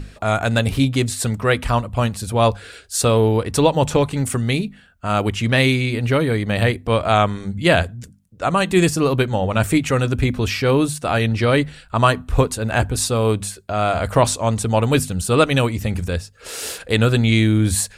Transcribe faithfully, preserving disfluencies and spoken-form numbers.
Uh, and then he gives some great counterpoints as well. So it's a lot more talking from me, uh, which you may enjoy or you may hate. But um, yeah, I might do this a little bit more. When I feature on other people's shows that I enjoy, I might put an episode uh, across onto Modern Wisdom. So let me know what you think of this. In other news,